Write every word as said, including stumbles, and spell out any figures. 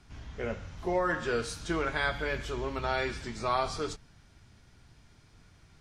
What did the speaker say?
Got a gorgeous two and a half inch aluminized exhaust system.